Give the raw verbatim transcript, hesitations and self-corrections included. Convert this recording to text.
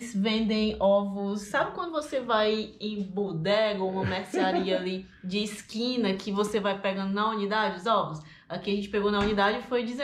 vendem ovos. Sabe quando você vai em bodega ou uma mercearia ali de esquina que você vai pegando na unidade os ovos? Aqui a gente pegou na unidade e foi